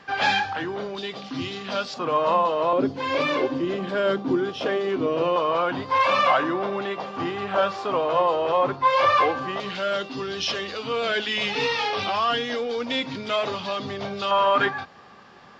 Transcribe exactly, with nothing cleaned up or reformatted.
عيونك فيها اسرارك وفيها كل شي غالي، عيونك فيها اسرارك وفيها كل شي غالي، عيونك نارها من نارك.